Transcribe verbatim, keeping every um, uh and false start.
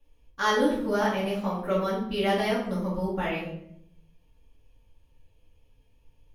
আলুত হোৱা এনে সংক্ৰমণ পীড়াদায়ক নহবও পাৰে